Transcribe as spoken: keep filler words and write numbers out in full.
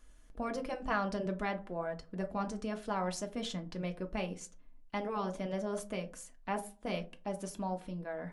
Pour the compound on the breadboard with a quantity of flour sufficient to make a paste, and roll it in little sticks, as thick as the small finger.